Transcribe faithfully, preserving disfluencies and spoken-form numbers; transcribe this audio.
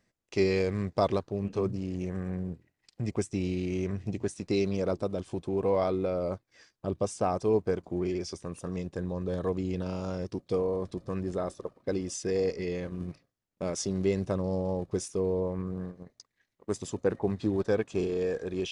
che mm, parla appunto di, mm, di questi, di questi temi in realtà dal futuro al, al passato, per cui sostanzialmente il mondo è in rovina, è tutto, tutto un disastro, apocalisse e mm, eh, si inventano questo, mm, questo supercomputer che riesce